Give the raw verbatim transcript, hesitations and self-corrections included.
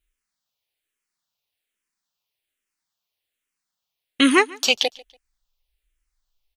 Ujú, sí, cl